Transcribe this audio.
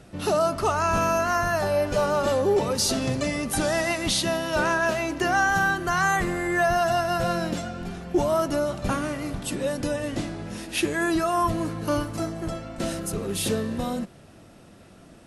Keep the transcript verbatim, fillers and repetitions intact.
和快乐，我是你最深爱的男人，我的爱绝对是永恒，做什么